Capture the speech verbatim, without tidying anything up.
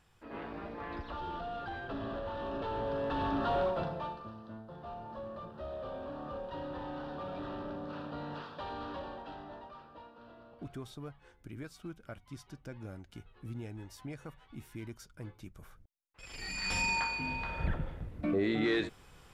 Утесова приветствуют артисты Таганки Вениамин Смехов и Феликс Антипов. И есть